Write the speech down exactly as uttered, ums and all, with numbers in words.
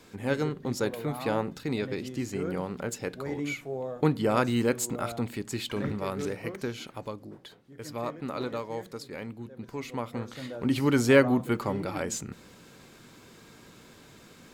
Herren und seit fünf Jahren trainiere ich die Senioren als Head Coach. Und ja, die letzten achtundvierzig Stunden waren sehr hektisch, aber gut. Es warten alle darauf, dass wir einen guten Push machen und ich wurde sehr gut willkommen geheißen.